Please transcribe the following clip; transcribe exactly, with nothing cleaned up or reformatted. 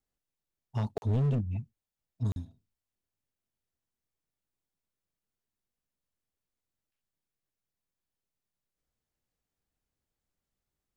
아, 공연 중에? 응.